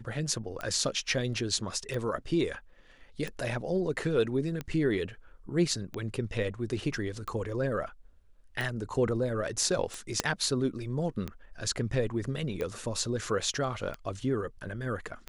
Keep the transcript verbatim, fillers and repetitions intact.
incomprehensible as such changes must ever appear, yet they have all occurred within a period recent when compared with the history of the Cordillera, and the Cordillera itself is absolutely modern as compared with many of the fossiliferous strata of Europe and America.